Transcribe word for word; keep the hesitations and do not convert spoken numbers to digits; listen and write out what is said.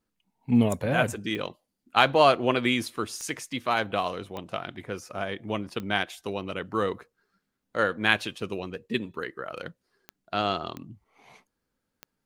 Not bad. That's a deal. I bought one of these for sixty-five dollars one time because I wanted to match the one that I broke, or match it to the one that didn't break, rather. Um,